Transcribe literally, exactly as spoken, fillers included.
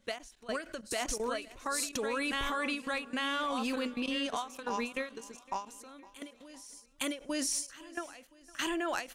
best, like, we're at the best story like party story right party now. right now. Author you and me, author awesome. reader. This is awesome. And it was, and it was, I don't know, I, I don't know, I